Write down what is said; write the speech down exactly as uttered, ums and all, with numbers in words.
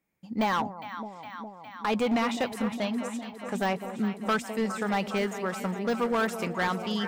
Now, I did mash up some things because I first foods for my kids were some liverwurst and ground beef